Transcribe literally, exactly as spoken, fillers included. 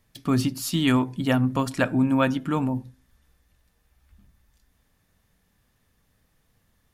pozicio jam post la unua diplomo.